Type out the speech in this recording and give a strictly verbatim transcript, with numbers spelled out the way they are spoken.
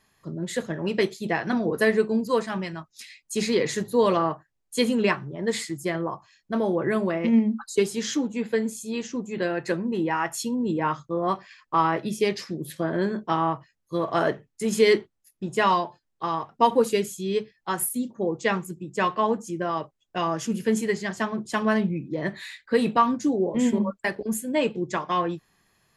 可能是很容易被替代。那么我在这工作上面呢，其实也是做了接近两年的时间了。那么我认为、嗯、学习数据分析、数据的整理啊、清理啊和啊、呃、一些储存啊、呃、和呃这些比较啊、呃、包括学习啊、呃、S Q L 这样子比较高级的呃数据分析的这样相相关的语言，可以帮助我说在公司内部找到一